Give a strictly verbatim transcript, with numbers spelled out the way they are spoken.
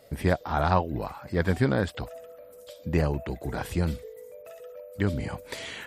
al agua. Y atención a esto, de autocuración. Dios mío.